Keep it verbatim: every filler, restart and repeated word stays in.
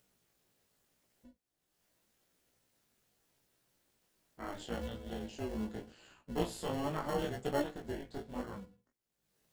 عشان الشغل وكده. بص، هو انا هحاول اكتبها لك قد ايه بتتمرن.